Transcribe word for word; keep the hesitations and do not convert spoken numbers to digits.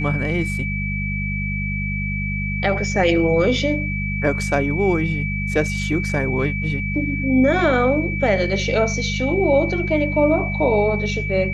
Mano, é esse? É o que saiu hoje? É o que saiu hoje. Você assistiu o que saiu hoje? Não, pera, deixa eu assisti o outro que ele colocou. Deixa eu ver